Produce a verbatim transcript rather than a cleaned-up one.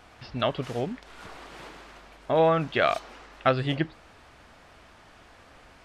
Ist ein Autodrom. Und ja, also hier gibt